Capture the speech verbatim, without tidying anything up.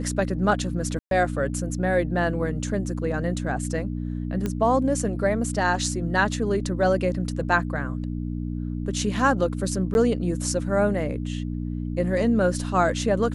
expected much of Mister Fairford, since married men were intrinsically uninteresting, and his baldness and grey moustache seemed naturally to relegate him to the background. But she had looked for some brilliant youths of her own age. In her inmost heart she had looked